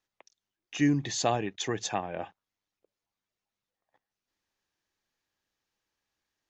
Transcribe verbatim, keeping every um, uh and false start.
June decided to retire.